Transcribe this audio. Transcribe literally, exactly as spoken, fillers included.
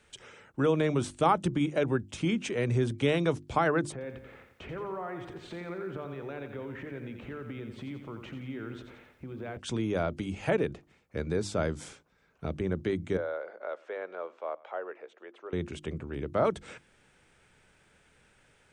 Real name was thought to be Edward Teach, and his gang of pirates had terrorized sailors on the Atlantic Ocean and the Caribbean Sea for two years. He was actually uh, beheaded in this. I've uh, been a big uh, uh, fan of uh, pirate history. It's really interesting to read about.